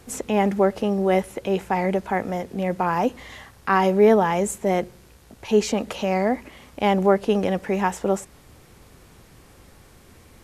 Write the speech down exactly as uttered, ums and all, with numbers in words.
And working with a fire department nearby, I realized that patient care and working in a pre-hospital